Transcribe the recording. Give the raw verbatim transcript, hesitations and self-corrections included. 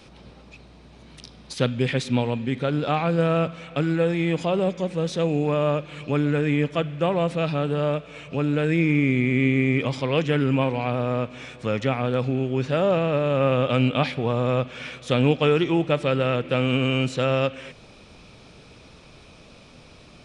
سبح اسم ربك الأعلى الذي خلق فسوى والذي قدر فهدى والذي أخرج المرعى فجعله غثاء أحوى سنقرئك فلا تنسى